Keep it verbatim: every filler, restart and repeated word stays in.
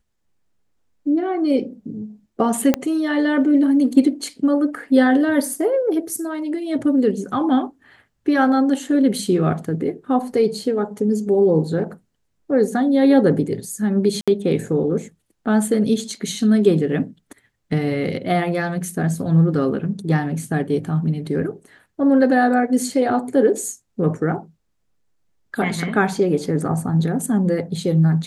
Yani bahsettiğin yerler böyle hani girip çıkmalık yerlerse hepsini aynı gün yapabiliriz. Ama bir yandan da şöyle bir şey var tabii. Hafta içi vaktimiz bol olacak. O yüzden yaya da biliriz. Hem bir şey keyfi olur. Ben senin iş çıkışına gelirim. Ee, Eğer gelmek isterse Onur'u da alırım. Gelmek ister diye tahmin ediyorum. Onur'la beraber biz şey atlarız vapura. Hı Karşı, hı. karşıya geçeriz Alsancak'a. Sen de iş yerinden